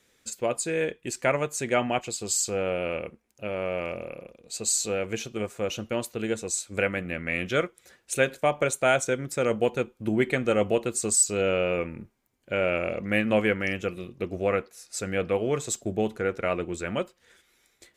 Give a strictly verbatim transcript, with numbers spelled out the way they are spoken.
ситуация. Изкарват сега матча с, а, а, с висшата в Шампионската лига с временния менеджер. След това през тази седмица работят, до уикенда работят с а, а, новия менеджер да, да говорят самия договор с клуба, откъде трябва да го вземат.